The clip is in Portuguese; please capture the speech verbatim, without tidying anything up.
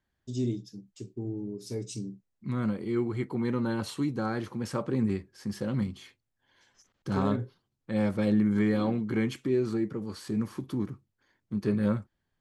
direito, tipo, certinho. Mano, eu recomendo na sua idade começar a aprender, sinceramente, tá? Sério? É, vai aliviar um grande peso aí pra você no futuro, entendeu?